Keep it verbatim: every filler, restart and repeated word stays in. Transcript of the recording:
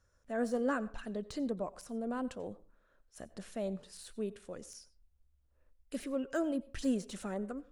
"There is a lamp and a tinderbox on the mantel," said the faint, sweet voice. "If you will only please to find them,